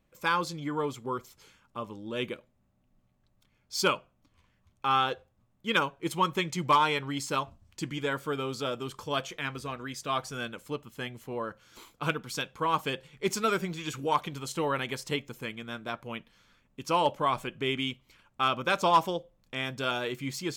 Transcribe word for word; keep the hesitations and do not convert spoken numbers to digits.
thousand euros worth of Lego. So, uh, you know, it's one thing to buy and resell, to be there for those uh, those clutch Amazon restocks and then flip the thing for one hundred percent profit. It's another thing to just walk into the store and I guess take the thing, and then at that point, it's all profit, baby. Uh, but that's awful. And uh, if you see a